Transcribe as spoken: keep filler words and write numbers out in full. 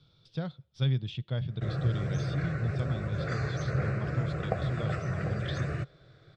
заведующий кафедрой истории России Национального исследовательского Московского государственного университета